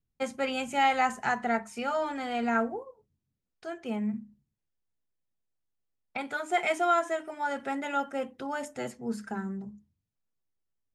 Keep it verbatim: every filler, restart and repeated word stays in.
experiencia de las atracciones, de la U, ¿tú entiendes? Entonces, eso va a ser como depende de lo que tú estés buscando.